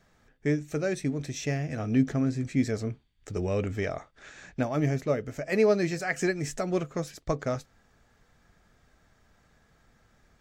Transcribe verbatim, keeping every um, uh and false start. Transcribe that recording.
for those who want to share in our newcomers' enthusiasm for the world of V R. Now, I'm your host, Laurie, but for anyone who's just accidentally stumbled across this podcast,